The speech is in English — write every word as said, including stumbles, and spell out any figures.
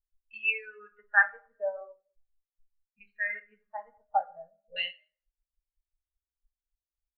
you decided to go, you started, you decided to partner with